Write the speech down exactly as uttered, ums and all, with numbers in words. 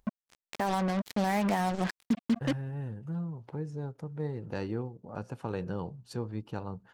que ela não te largava. É, não, pois é, eu também. Daí eu até falei, não, se eu vi que ela